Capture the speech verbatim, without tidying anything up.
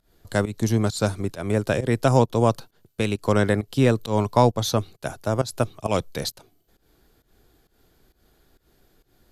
kävi kysymässä, mitä mieltä eri tahot ovat pelikoneiden kieltoon kaupassa tähtäävästä aloitteesta.